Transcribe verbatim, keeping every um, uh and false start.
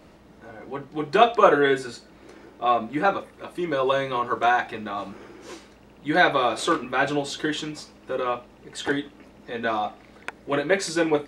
All right. What what duck butter is is um, you have a, a female laying on her back, and um, you have uh, certain vaginal secretions that uh, excrete, and uh, when it mixes in with